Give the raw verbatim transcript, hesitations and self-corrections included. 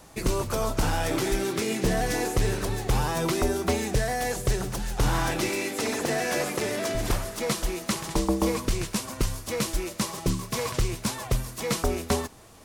I will be there still. I will be there still. And it is destined. Take it, take it, take it, take it, take it.